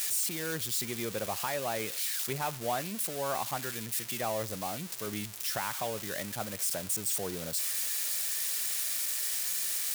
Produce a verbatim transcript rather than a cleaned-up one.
Here, just to give you a bit of a highlight, we have one for one hundred fifty dollars a month where we track all of your income and expenses for you in a